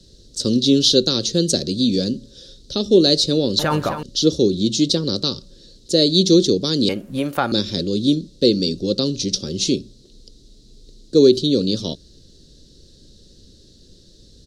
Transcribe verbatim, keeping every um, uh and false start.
曾经是大圈仔的一员，他后来前往香港，之后移居加拿大，在一九九八年因贩卖海洛因被美国当局传讯。各位听友你好。